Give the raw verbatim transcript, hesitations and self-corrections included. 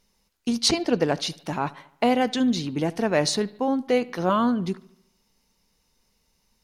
Il centro della città è raggiungibile attraverso il ponte Grand Duc.